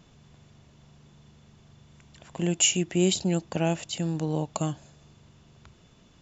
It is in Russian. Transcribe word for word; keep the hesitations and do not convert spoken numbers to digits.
включи песню крафтим блока